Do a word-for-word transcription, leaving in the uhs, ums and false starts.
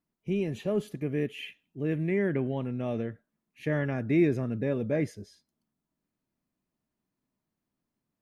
He and Shostakovich lived near to one another, sharing ideas on a daily basis.